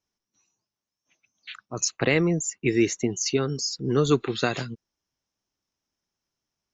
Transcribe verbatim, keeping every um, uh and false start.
Els premis i distincions no s'oposaran.